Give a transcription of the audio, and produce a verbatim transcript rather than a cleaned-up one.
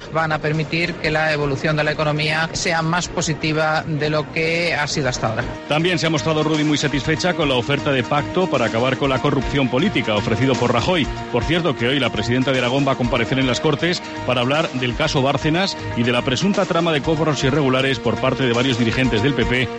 Van a permitir que la evolución de la economía sea más positiva de lo que ha sido hasta ahora. También se ha mostrado Rudy muy satisfecha con la oferta de pacto para acabar con la corrupción política ofrecido por Rajoy. Por cierto, que hoy la presidenta de Aragón va a comparecer en las Cortes para hablar del caso Bárcenas y de la presunta trama de cobros irregulares por parte de varios dirigentes del P P